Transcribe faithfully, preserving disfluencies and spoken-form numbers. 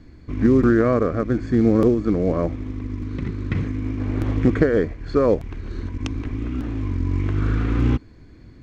Buick Reatta, haven't seen one of those in a while. Okay, so